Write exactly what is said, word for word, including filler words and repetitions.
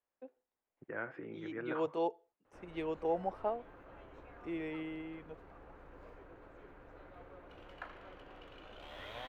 Ya, sí, y bien llegó lejos. todo, sí, llegó todo mojado y no,